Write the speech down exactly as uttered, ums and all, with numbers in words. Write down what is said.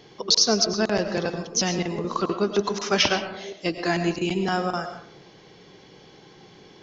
usanzwe ugaragara cyane mu bikorwa byo gufasha, yaganiriye n'abana.